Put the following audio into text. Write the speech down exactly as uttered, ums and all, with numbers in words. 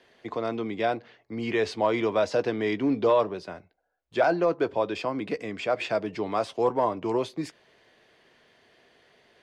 میکنند و میگن میر اسماعیل و وسط میدون دار بزن. جلاد به پادشاه میگه امشب شب جمعه است قربان، درست نیست